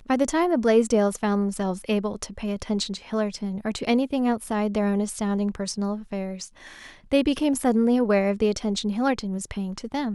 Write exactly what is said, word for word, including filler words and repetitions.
By the time the Blaisdells found themselves able to pay attention to Hillerton or to anything outside their own astounding personal affairs, they became suddenly aware of the attention Hillerton was paying to them.